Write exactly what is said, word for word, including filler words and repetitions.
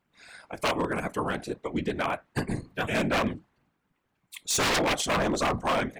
I thought we were going to have to rent it, but we did not. And um, so I watched it on Amazon Prime,